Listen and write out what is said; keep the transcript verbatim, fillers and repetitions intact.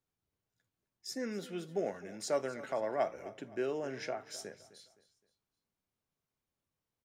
Sims was born in southern Colorado to Bill and Jacques Sims.